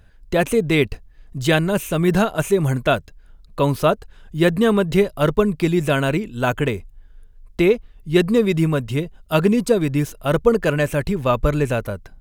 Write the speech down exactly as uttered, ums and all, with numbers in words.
त्याचे देठ, ज्यांना समिधा असे म्हणतात कंसात यज्ञामध्ये अर्पण केली जाणारी लाकडे, ते यज्ञविधीमध्ये अग्नीच्या विधीस अर्पण करण्यासाठी वापरले जातात.